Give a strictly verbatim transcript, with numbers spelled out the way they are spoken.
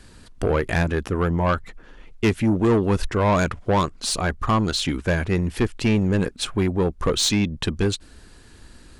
Boy added the remark, "If you will withdraw at once, I promise you that in fifteen minutes we will proceed to business."